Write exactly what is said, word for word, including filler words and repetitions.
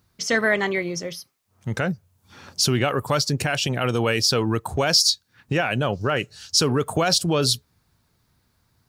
server and on your users. Okay. So we got request and caching out of the way. So request, yeah, no, right. So request was